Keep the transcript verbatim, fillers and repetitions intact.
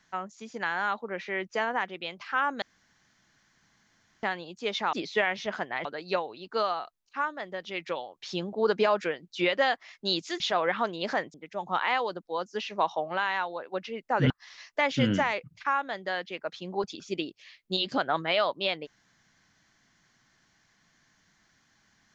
新西兰啊，或者是加拿大这边，他们向你介绍，虽然是很难的，有一个他们的这种评估的标准，觉得你自首，然后你很紧的状况，哎，我的脖子是否红了呀？我我这到底？嗯、但是在他们的这个评估体系里，你可能没有面临。